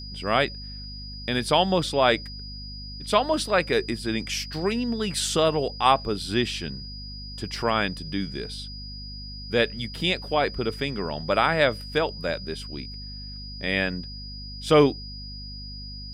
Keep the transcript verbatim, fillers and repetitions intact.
right? And it's almost like it's almost like a it's an extremely subtle opposition to trying to do this that you can't quite put a finger on. But I have felt that this week. And so